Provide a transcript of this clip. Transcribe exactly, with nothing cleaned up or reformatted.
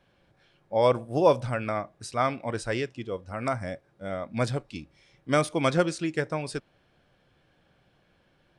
और वो अवधारणा इस्लाम और ईसाईयत की जो अवधारणा है मजहब की, मैं उसको मजहब इसलिए कहता हूँ, उसे